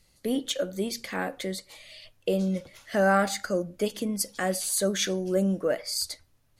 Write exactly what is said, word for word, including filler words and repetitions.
speech of these characters in her article Dickens as Social Linguist.